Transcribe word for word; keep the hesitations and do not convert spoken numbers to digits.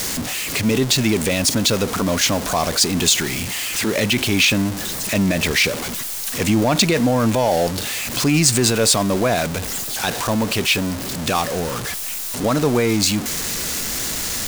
committed to the advancement of the promotional products industry through education and mentorship. If you want to get more involved, please visit us on the web at promo kitchen dot org. One of the ways you